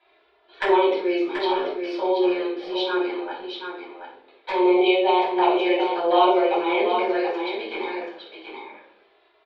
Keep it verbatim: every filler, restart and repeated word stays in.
I wanted to raise my child solely in a position of intellect. And I knew that that was going to take a lot of work on my end because I was such a beginner.